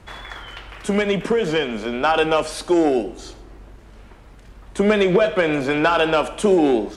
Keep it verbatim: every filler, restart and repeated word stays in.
Too many prisons and not enough schools. Too many weapons and not enough tools.